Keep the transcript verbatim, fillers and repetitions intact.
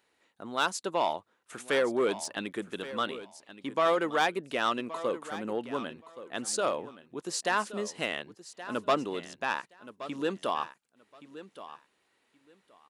And last of all, for fair woods and a good bit of money, he borrowed a ragged gown and cloak from an old woman, and so, with a staff in his hand and a bundle at his back, he limped off.